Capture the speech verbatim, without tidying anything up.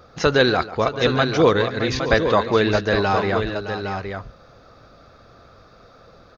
La frequenza dell'acqua è maggiore rispetto a quella dell'aria.